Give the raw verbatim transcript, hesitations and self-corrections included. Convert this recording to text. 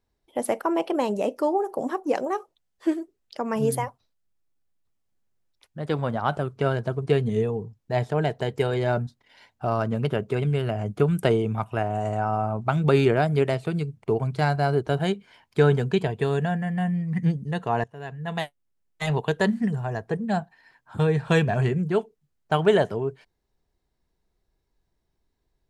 Rồi sẽ có mấy cái màn giải cứu nó cũng hấp dẫn lắm. Còn mày thì Ừ. sao? Nói chung hồi nhỏ tao chơi thì tao cũng chơi nhiều, đa số là tao chơi ờ, ờ, những cái trò chơi giống như là trốn tìm hoặc là ờ, bắn bi rồi đó, như đa số những tụi con trai tao thì tao thấy chơi những cái trò chơi nó nó nó nó gọi là tao làm nó mang mang một cái tính gọi là tính ờ, hơi hơi mạo hiểm một chút. Tao không biết là tụi